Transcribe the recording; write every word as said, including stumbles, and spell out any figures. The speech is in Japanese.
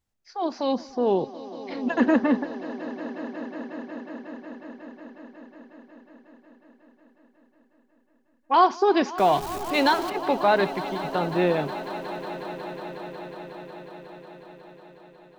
そうそうそう。あ、そうですか。ね、何店舗かあるって聞いたんで、